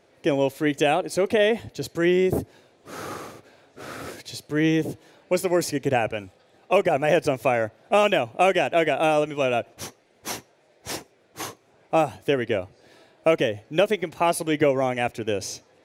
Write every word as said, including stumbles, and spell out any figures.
Getting a little freaked out. It's okay. Just breathe. Just breathe. What's the worst that could happen? Oh, God, my head's on fire. Oh, no. Oh, God. Oh, God. Uh, let me blow it out. Ah, there we go. Okay, nothing can possibly go wrong after this.